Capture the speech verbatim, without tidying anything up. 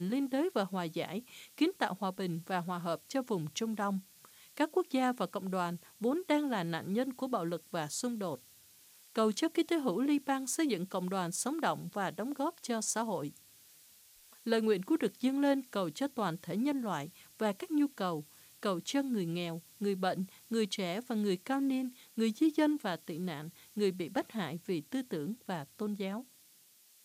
liên đới và hòa giải, kiến tạo hòa bình và hòa hợp cho vùng Trung Đông. Các quốc gia và cộng đoàn vốn đang là nạn nhân của bạo lực và xung đột. Cầu cho Kitô hữu Liban xây dựng cộng đoàn sống động và đóng góp cho xã hội. Lời nguyện cũng được dâng lên cầu cho toàn thể nhân loại và các nhu cầu, cầu cho người nghèo, người bệnh, người trẻ và người cao niên, người di dân và tị nạn, người bị bắt hại vì tư tưởng và tôn giáo.